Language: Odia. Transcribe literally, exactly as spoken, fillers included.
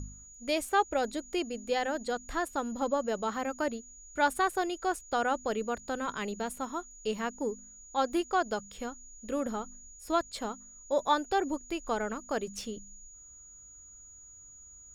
ଦେଶ ପ୍ରଯୁକ୍ତିବିଦ୍ୟାର ଯଥାସମ୍ଭବ ବ୍ୟବହାର କରି ପ୍ରଶାସନିକ ସ୍ତର ପରିବର୍ତ୍ତନ ଆଣିବା ସହ ଏହାକୁ ଅଧିକ ଦକ୍ଷ, ଦୃଢ଼, ସ୍ୱଚ୍ଛ ଓ ଅନ୍ତର୍ଭୁକ୍ତୀକରଣ କରିଛି ।